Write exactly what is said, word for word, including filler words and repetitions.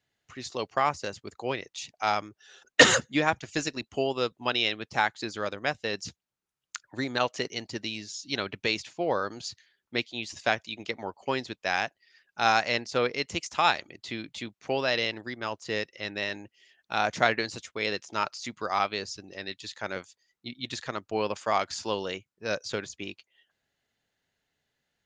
pretty slow process with coinage. Um, you have to physically pull the money in with taxes or other methods, remelt it into these, you know, debased forms, making use of the fact that you can get more coins with that. Uh, and so it takes time to to pull that in, remelt it, and then uh, try to do it in such a way that's not super obvious, and, and it just kind of, you, you just kind of boil the frog slowly, uh, so to speak.